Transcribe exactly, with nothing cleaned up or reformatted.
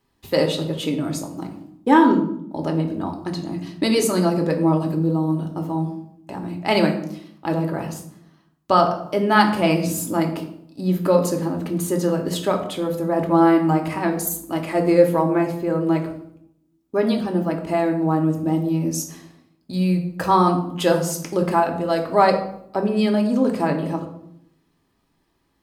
fish, like a tuna or something. Yum. Although maybe not, I don't know. Maybe it's something like a bit more like a Moulin avant gamme. Anyway, I digress. But in that case, like, you've got to kind of consider like the structure of the red wine, like how it's like how the overall mouthfeel, and like when you're kind of like pairing wine with menus, you can't just look at it and be like, right, I mean, you know, like you look at it and you have